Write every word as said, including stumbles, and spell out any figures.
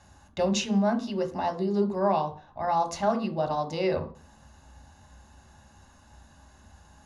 Don't you monkey with my Lulu girl, or I'll tell you what I'll do.